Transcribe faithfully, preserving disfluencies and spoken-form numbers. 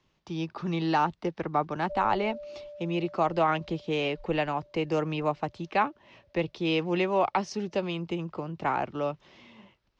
con il latte per Babbo Natale, e mi ricordo anche che quella notte dormivo a fatica perché volevo assolutamente incontrarlo.